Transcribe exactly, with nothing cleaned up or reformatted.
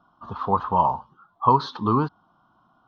The Fourth Wall. Host Louis